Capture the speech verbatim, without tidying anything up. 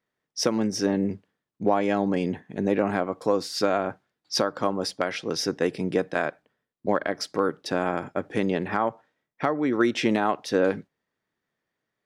someone's in Wyoming and they don't have a close uh, sarcoma specialist, that they can get that more expert uh, opinion. How how are we reaching out to